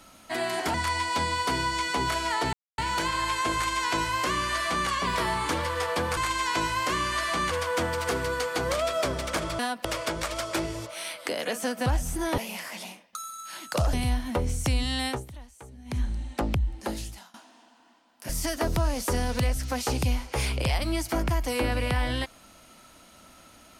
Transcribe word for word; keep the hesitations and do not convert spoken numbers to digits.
Красота классная, поехали. Коя сильная, страстная. Ну что? После до пояса, блеск по щеке. Я не с плаката, я в реальной.